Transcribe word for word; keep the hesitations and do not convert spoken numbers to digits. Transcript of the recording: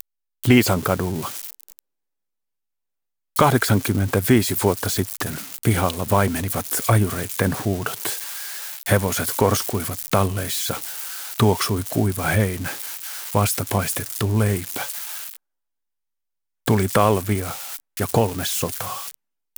Liisan kadulla. kahdeksankymmentäviisi vuotta sitten pihalla vaimenivat ajureitten huudot. Hevoset korskuivat talleissa, tuoksui kuiva heinä, vastapaistettu leipä. Tuli talvia ja kolme sotaa.